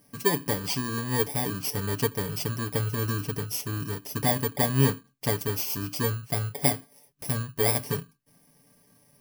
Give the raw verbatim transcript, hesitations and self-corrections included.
这本是因为他以前的这本《深度工作力》这本书有提到一个观念，叫做时间方块 （time blocking）。